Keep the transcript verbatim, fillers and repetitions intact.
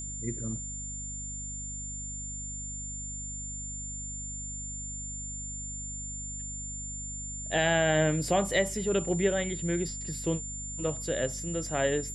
Metern. Ähm, sonst esse ich oder probiere eigentlich möglichst gesund noch zu essen. Das heißt,